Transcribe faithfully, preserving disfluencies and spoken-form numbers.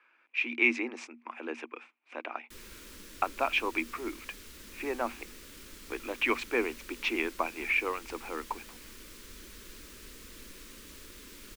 She is innocent, my Elizabeth, said I, and that shall be proved. Fear nothing, but let your spirits be cheered by the assurance of her acquittal.